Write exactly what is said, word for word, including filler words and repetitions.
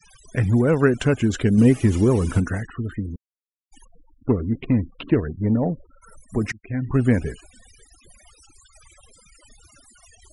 and whoever it touches can make his will and contract for the fever. Well, you can't cure it, you know, but you can prevent it.